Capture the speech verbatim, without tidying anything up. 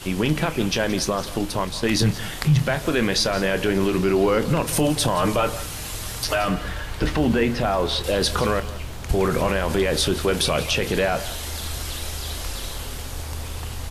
Whincup in Jamie's last full-time season. He's back with M S R now doing a little bit of work, not full-time, but um, the full details as Connor reported on our V eight Sleuth website. Check it out.